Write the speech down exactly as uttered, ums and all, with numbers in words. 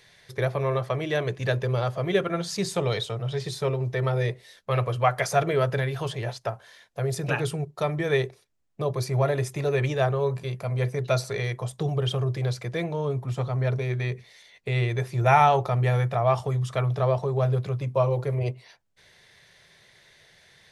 gustaría formar una familia, me tira el tema de la familia, pero no sé si es solo eso, no sé si es solo un tema de, bueno, pues voy a casarme y voy a tener hijos y ya está. También siento que Claro. es un cambio de, no, pues igual el estilo de vida, ¿no? Que cambiar ciertas eh, costumbres o rutinas que tengo, incluso cambiar de, de, eh, de ciudad o cambiar de trabajo y buscar un trabajo igual de otro tipo, algo que me